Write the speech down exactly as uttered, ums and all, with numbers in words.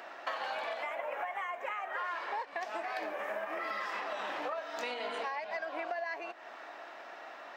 Nanay pala dyan. Kahit anong himalahin.